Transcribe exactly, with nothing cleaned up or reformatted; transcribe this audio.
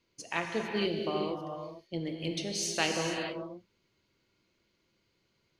is actively involved in the interstitial